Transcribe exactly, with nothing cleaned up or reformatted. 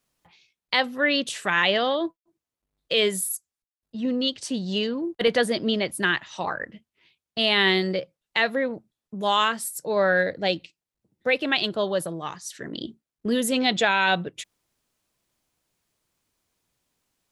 every trial is unique to you, but it doesn't mean it's not hard. And every loss, or like breaking my ankle, was a loss for me. Losing a job,